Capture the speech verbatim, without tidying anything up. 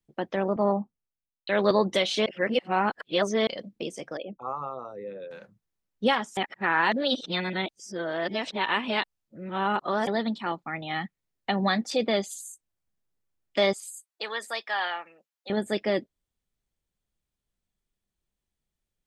but they're little, they're little dishes for basically. Ah, yeah. Yes, I live in California. I went to this, this, it was like, um, it was like a,